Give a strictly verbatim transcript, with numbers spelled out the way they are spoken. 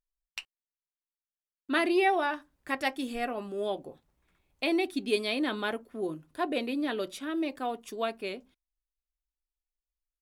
Mariewa kata kihero muogo en e kidieny aina mar kuon, ka bende inyalo chame ka ochwake